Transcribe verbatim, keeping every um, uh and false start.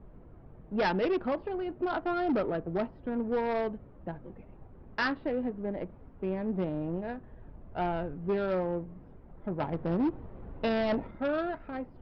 yeah, maybe culturally it's not fine, but like Western world, that's okay. Ashe has been expanding uh, Veeral's horizons, and her high